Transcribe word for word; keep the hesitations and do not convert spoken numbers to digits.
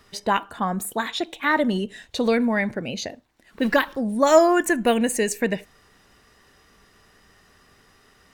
dot com slash academy to learn more information. We've got loads of bonuses for the